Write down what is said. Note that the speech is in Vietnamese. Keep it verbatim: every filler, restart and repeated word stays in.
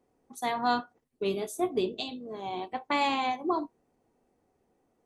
sao hơn, vì nó xếp điểm em là cấp ba đúng không?